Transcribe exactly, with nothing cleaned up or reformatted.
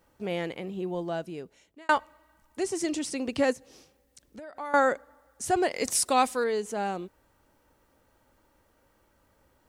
man and he will love you. Now, this is interesting because there are some, it's scoffer is, um,